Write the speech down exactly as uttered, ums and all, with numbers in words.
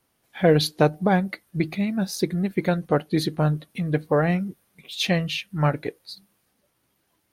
Herstatt Bank became a significant participant in the foreign exchange markets.